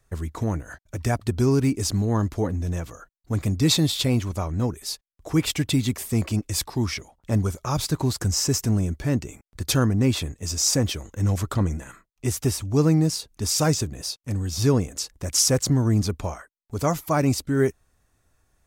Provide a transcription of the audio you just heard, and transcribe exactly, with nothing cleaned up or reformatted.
every corner, adaptability is more important than ever. When conditions change without notice, quick strategic thinking is crucial. And with obstacles consistently impending, determination is essential in overcoming them. It's this willingness, decisiveness, and resilience that sets Marines apart. With our fighting spirit,